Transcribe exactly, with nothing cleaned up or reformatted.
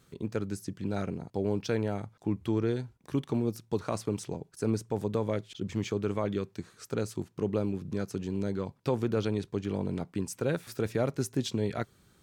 interdyscyplinarna, połączenia kultury, krótko mówiąc pod hasłem slow. Chcemy spowodować, żebyśmy się oderwali od tych stresów, problemów dnia codziennego. To wydarzenie jest podzielone na pięć stref. W strefie artystycznej